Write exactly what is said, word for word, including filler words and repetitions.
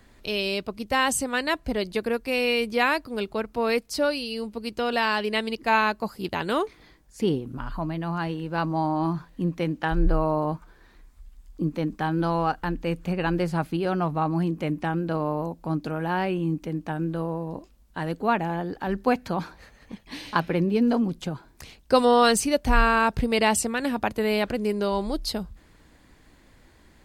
Eh, poquitas semanas, pero yo creo que ya con el cuerpo hecho y un poquito la dinámica cogida, ¿no? Sí, más o menos ahí vamos intentando, intentando ante este gran desafío nos vamos intentando controlar e intentando adecuar al, al puesto, aprendiendo mucho. ¿Cómo han sido estas primeras semanas, aparte de aprendiendo mucho?